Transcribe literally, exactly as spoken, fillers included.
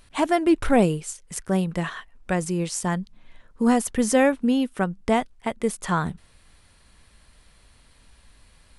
Heaven be praised, exclaimed the Brazier's son, who has preserved me from death at this time.